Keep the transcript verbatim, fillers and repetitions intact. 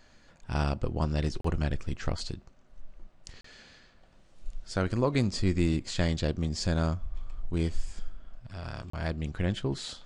uh, but one that is automatically trusted. So we can log into the Exchange Admin Center with uh, my admin credentials.